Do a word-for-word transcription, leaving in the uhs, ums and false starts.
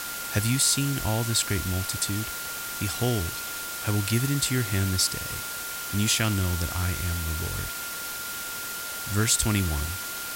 Have you seen all this great multitude? Behold, I will give it into your hand this day, and you shall know that I am the Lord. Verse twenty-one.